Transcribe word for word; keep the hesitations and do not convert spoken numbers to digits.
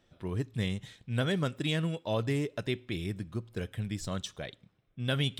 ਪੁਰੋਹਿਤ ਨੇ ਨਵੇਂ ਮੰਤਰੀਆਂ ਨੂੰ ਅਹੁਦੇ ਅਤੇ ਭੇਦ ਗੁਪਤ ਰੱਖਣ ਦੀ ਸਹੁੰ ਚੁਕਾਈ। ਨਵੀਂ